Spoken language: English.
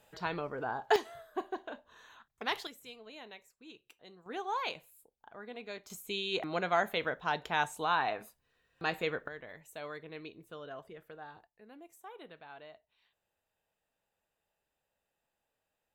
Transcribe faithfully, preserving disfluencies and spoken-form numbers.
time over that. I'm actually seeing Leah next week in real life. We're going to go to see one of our favorite podcasts live, My Favorite Murder. So we're going to meet in Philadelphia for that. And I'm excited about it.